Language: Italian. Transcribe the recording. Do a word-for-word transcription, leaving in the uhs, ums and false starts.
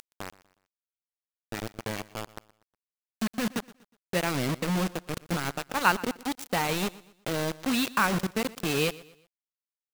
veramente molto fortunata. Tra l'altro tu sei eh, qui anche perché